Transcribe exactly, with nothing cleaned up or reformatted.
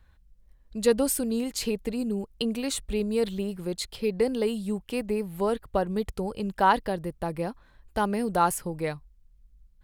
ਜਦੋਂ ਸੁਨੀਲ ਛੇਤਰੀ ਨੂੰ English premier league ਵਿੱਚ ਖੇਡਣ ਲਈ ਯੂਕੇ ਦੇ ਵਰਕ ਪਰਮਿਟ ਤੋਂ ਇਨਕਾਰ ਕਰ ਦਿੱਤਾ ਗਿਆ ਤਾਂ ਮੈਂ ਉਦਾਸ ਹੋ ਗਿਆ।